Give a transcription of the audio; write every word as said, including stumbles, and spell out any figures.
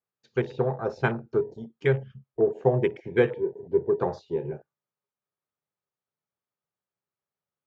Expression asymptotique au fond des cuvettes de potentiel.